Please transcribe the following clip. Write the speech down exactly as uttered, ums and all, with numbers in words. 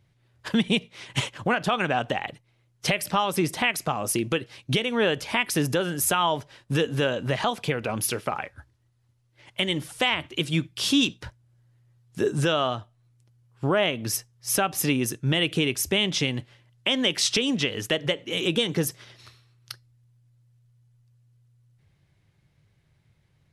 I mean, we're not talking about that. Tax policy is tax policy, but getting rid of taxes doesn't solve the, the, the healthcare dumpster fire. And in fact, if you keep the, the regs, subsidies, Medicaid expansion, and the exchanges, that, that again, because